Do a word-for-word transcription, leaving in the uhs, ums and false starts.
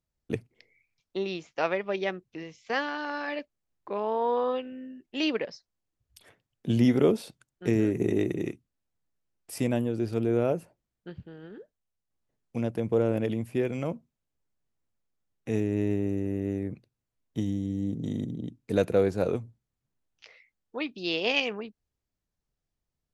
Le- Listo, a ver, voy a empezar con libros. Libros, Ujú, eh, Cien años de soledad, ujú. Una temporada en el infierno eh, y El atravesado. Muy bien, muy